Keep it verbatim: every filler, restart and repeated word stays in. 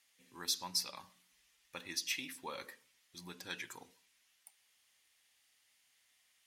responsor, but his chief work was liturgical.